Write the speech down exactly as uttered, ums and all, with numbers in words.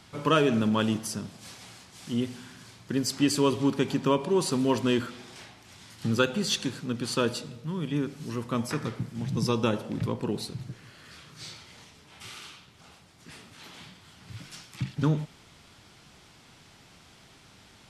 правильно молиться. И, в принципе, если у вас будут какие-то вопросы, можно их на записочках написать, ну или уже в конце так можно задать будут вопросы. Ну,